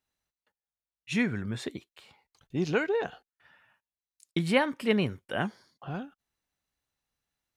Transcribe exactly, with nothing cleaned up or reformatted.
Julmusik. Gillar du det? Egentligen inte. Äh?